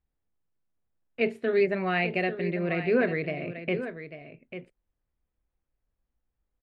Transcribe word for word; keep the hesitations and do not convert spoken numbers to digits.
It's the reason why I get up and do what I do every day. It's every day. It's